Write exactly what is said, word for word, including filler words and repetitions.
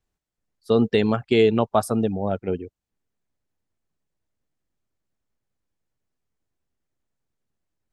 son temas que no pasan de moda, creo yo.